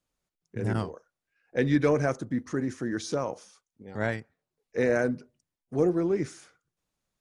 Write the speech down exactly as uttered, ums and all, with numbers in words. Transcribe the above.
anymore. No. And you don't have to be pretty for yourself. Yeah. Right. And what a relief.